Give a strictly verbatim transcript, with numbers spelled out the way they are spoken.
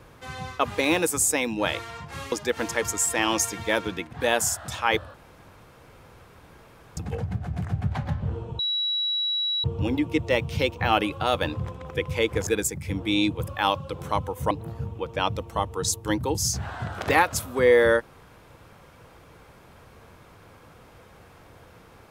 A band is the same way. Those different types of sounds together, the best type. When you get that cake out of the oven, the cake as good as it can be without the proper front, without the proper sprinkles. That's where